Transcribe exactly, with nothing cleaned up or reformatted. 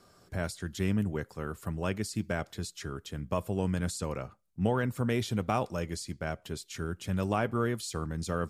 Pastor Jamin Wickler from Legacy Baptist Church in Buffalo, Minnesota. More information about Legacy Baptist Church and a library of sermons are